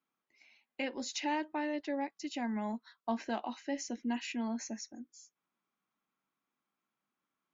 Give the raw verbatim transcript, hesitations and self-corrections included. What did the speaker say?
It was chaired by the Director General of the Office of National Assessments.